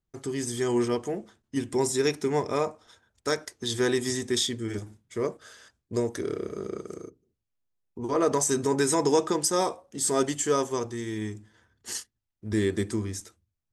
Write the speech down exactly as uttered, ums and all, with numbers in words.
Un touriste vient au Japon, il pense directement à, tac, je vais aller visiter Shibuya, tu vois. Donc, euh, voilà, dans ces, dans des endroits comme ça, ils sont habitués à avoir des, des, des touristes.